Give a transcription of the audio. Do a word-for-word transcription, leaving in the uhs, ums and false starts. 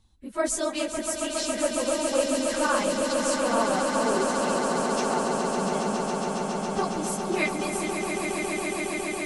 Before Sylvia could speak, she heard the little wailing cry, which was Swallow always gave when in trouble. Don't be scared, Missus